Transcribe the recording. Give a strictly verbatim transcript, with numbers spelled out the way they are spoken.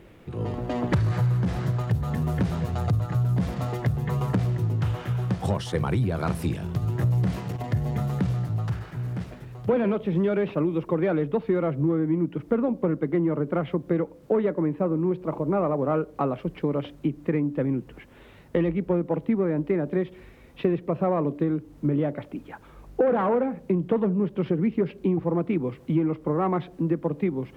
José María García. Buenas noches, señores, saludos cordiales, doce horas nueve minutos. Perdón por el pequeño retraso, pero hoy ha comenzado nuestra jornada laboral a las ocho horas y treinta minutos. El equipo deportivo de Antena tres se desplazaba al Hotel Meliá Castilla. Hora a hora, en todos nuestros servicios informativos y en los programas deportivos